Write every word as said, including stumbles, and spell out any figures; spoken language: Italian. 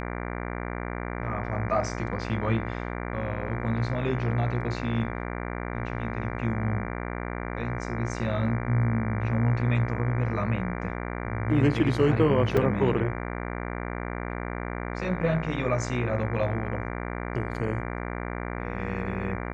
Ah, fantastico, sì, poi eh, quando sono le giornate così non c'è niente di più, penso che sia mm, diciamo, un nutrimento proprio per la mente, niente Invece di che ti fa solito a che ora ricominciare corri? meglio. Sempre anche io la sera dopo lavoro. Ok. E